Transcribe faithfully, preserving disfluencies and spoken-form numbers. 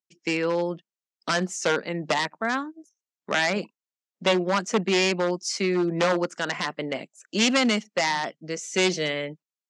filled, uncertain backgrounds, right? They want to be able to know what's going to happen next, even if that decision